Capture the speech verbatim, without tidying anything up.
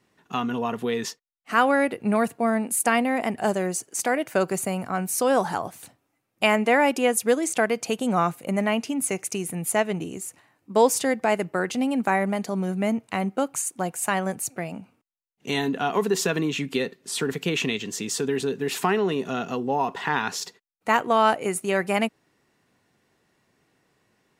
um, in a lot of ways. Howard, Northbourne, Steiner, and others started focusing on soil health. And their ideas really started taking off in the nineteen sixties and seventies, bolstered by the burgeoning environmental movement and books like Silent Spring. And uh, over the seventies, you get certification agencies. So there's a, there's finally a, a law passed. That law is the Organic